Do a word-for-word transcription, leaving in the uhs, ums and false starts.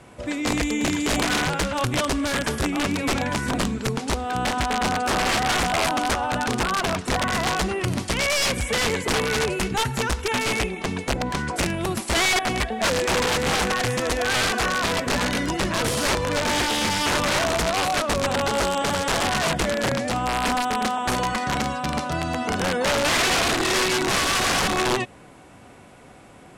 Of your mercy, of your mercy to the world. I'm not a telling. This is me, that you came to save. I'm so proud.